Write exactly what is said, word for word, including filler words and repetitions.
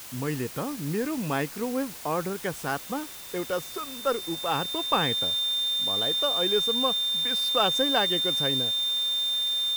मैले त मेरो माइक्रोवेभ अर्डरका साथमा एउटा सुन्दर उपहार पो पाएँ त। मलाई त अहिलेसम्म विश्वासै लागेको छैन।